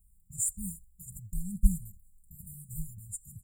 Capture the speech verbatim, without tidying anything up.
The spirit of the dying party,